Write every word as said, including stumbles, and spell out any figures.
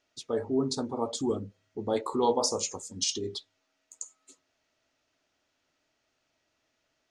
bei hohen Temperaturen, wobei Chlorwasserstoff entsteht.